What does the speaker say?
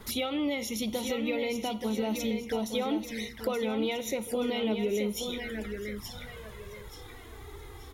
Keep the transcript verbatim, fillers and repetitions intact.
necesita ser violenta, pues la situación colonial se funda en la violencia.